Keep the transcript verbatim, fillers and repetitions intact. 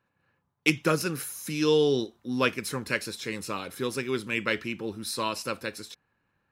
it doesn't feel like it's from Texas Chainsaw. It feels like it was made by people who saw stuff Texas